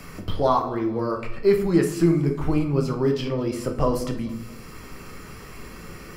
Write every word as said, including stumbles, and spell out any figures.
plot rework if we assume the Queen was originally supposed to be